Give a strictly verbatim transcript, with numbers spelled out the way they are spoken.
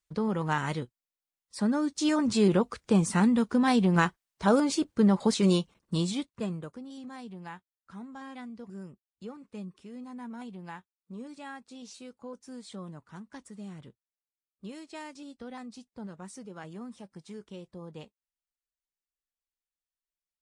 道路がある。そのうち よんじゅうろくてんさんろく マイルがタウンシップの保守に にじゅってんろくに マイルがカンバーランド郡 よんてんきゅうなな マイルがニュージャージー州交通省の管轄である。ニュージャージートランジットのバスではよんひゃくじゅう系統で